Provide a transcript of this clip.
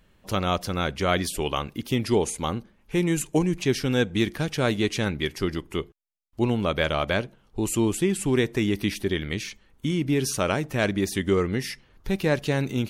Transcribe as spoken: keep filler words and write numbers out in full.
Saltanatına calis olan ikinci Osman, henüz on üç yaşını birkaç ay geçen bir çocuktu. Bununla beraber hususi surette yetiştirilmiş, iyi bir saray terbiyesi görmüş, pek erken inkişaf